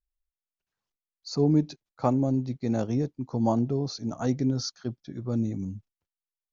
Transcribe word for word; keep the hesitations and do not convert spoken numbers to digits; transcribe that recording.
Somit kann man die generierten Kommandos in eigene Skripte übernehmen.